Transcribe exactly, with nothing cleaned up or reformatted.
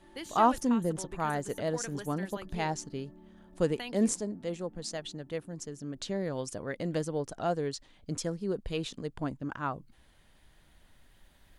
I've often been surprised at Edison's wonderful like capacity you. for the Thank instant you. visual perception of differences in materials that were invisible to others until he would patiently point them out.